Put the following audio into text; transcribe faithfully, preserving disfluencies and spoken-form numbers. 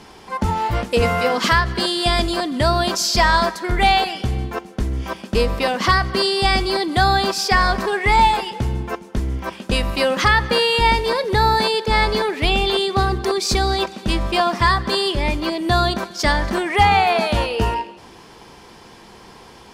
If you're happy and you know it, shout hooray! If you're happy and you know it, shout hooray! If you're happy and you know it and you really want to show it, if you're happy and you know it, shout hooray!